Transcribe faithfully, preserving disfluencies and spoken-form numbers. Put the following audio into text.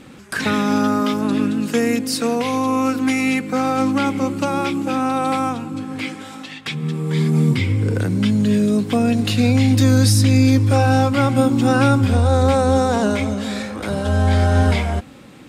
Come, they told me, pa-ra-pa-pa-pa, a newborn king to see, pa-ra-pa-pa-pa.